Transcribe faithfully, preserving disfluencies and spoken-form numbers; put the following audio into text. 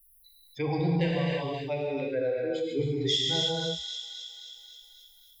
Ve onun devamlı Avrupa'yla beraber yurt dışına